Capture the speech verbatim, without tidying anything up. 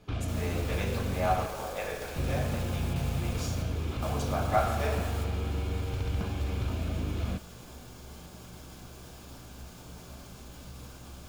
Este evento creado por R T L tenéis a vuestro alcance.